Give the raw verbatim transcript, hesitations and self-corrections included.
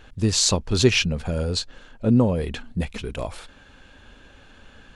This supposition of hers annoyed Nekhludoff.